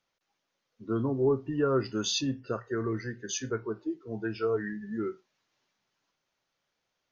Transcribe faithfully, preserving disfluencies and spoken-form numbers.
De nombreux pillages de sites archéologiques subaquatiques ont déjà eu lieu.